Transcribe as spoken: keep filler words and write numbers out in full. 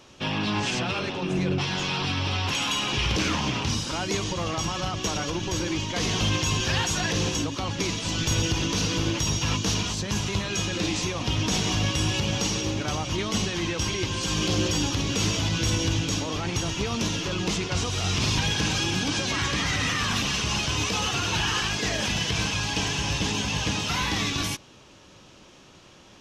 Sala de conciertos. Radio programada para grupos de Vizcaya. Local Hits. Sentinel Televisión. Grabación de videoclips. Organización del Música Soca. Y mucho más.